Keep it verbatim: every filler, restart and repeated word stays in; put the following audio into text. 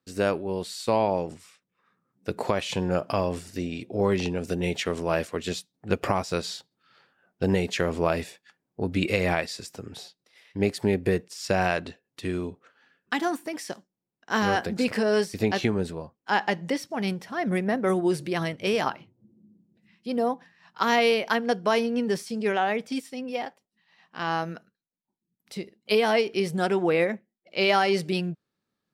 that will solve the question of the origin of the nature of life, or just the process, the nature of life, will be A I systems. It makes me a bit sad to... I don't think so. Uh, don't think because so. You think at, humans will? Uh, at this point in time, remember who was behind A I. You know, I, I'm not buying in the singularity thing yet. Um, to, A I is not aware. A I is being